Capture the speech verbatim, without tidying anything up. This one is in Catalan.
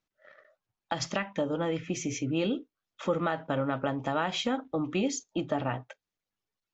Es tracta d'un edifici civil format per una planta baixa, un pis i terrat.